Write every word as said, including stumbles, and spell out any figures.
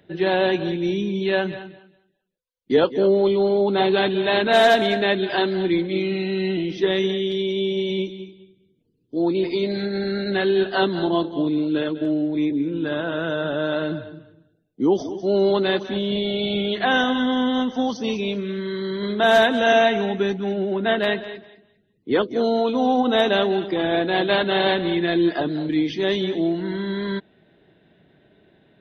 الجاهلية يقولون هل لنا من الأمر من شيء قل إن الأمر كله لله يخفون في أنفسهم ما لا يبدون لك يقولون لو كان لنا من الأمر شيء